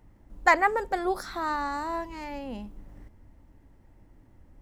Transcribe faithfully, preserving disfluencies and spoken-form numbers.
แต่นั่นมันเป็นลูกค้าไง